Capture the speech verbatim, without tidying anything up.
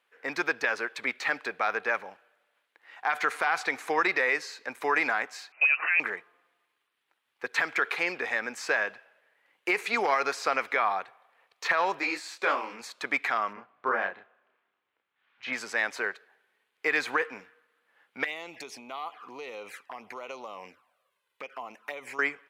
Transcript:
into the desert to be tempted by the devil. After fasting forty days and forty nights, he was hungry. The tempter came to him and said, "If you are the Son of God, tell these stones to become bread." Jesus answered, "It is written, man does not live on bread alone, but on every